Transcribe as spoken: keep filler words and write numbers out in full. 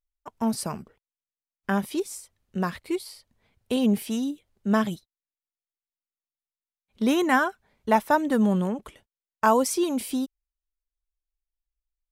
ensemble. Un fils, Marcus, et une fille, Marie. Lena, la femme de mon oncle, a aussi une fille.